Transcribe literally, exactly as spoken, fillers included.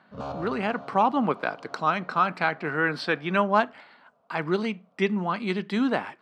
really had a problem with that. The client contacted her and said, you know what? I really didn't want you to do that.